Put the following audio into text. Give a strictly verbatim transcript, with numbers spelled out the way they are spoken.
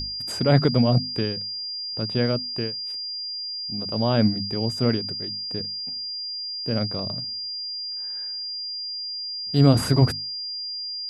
辛いこともあって、立ち上がって、また前向いてオーストラリアとか行って、で、なんか、今すごく